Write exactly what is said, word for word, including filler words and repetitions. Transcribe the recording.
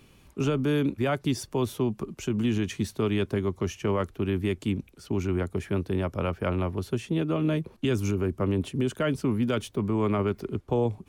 żeby w jakiś sposób przybliżyć historię tego kościoła, który wieki służył jako świątynia parafialna w Łososinie Dolnej. Jest w żywej pamięci mieszkańców. Widać to było nawet po